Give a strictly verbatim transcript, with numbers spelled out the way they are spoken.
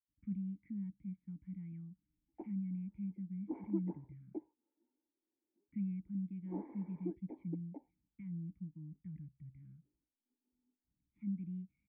불이 그 앞에서 발하여 사면의 대적을 사르는도다. 그의 번개가 세계를 비추니 땅이 보고 떨었도다. 산들이